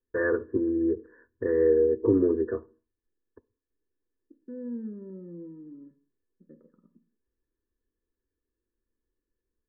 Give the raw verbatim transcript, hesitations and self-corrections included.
esperti eh, con musica. Mm, vediamo.